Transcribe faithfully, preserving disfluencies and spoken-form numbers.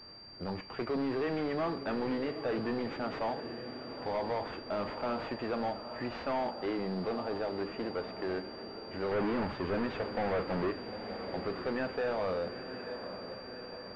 Donc je préconiserais minimum un moulinet de taille deux mille cinq cents pour avoir un frein suffisamment puissant et une bonne réserve de fil, parce que je le redis, on ne sait jamais sur quoi on va tomber. On peut très bien faire euh,